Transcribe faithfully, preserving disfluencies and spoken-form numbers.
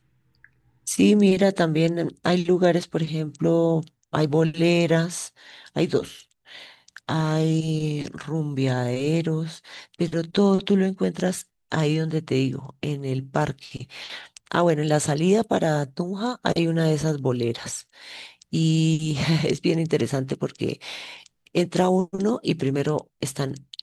Sí, mira, también hay lugares, por ejemplo, hay boleras, hay dos. Hay rumbeaderos, pero todo tú lo encuentras ahí donde te digo, en el parque. Ah, bueno, en la salida para Tunja hay una de esas boleras y es bien interesante porque entra uno y primero están